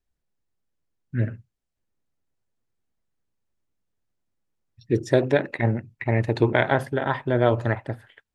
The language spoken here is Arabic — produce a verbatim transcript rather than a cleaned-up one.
مم. بس تصدق كان كانت هتبقى قفلة أحلى لو كان احتفل.